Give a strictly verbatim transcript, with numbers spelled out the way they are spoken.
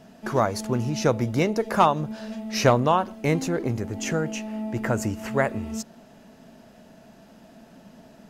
Christ, when he shall begin to come, shall not enter into the church because he threatens.